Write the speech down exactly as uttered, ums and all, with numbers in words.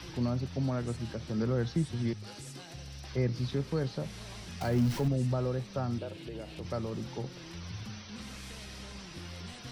uno hace como la clasificación de los ejercicios, y ejercicio de fuerza, hay como un valor estándar de gasto calórico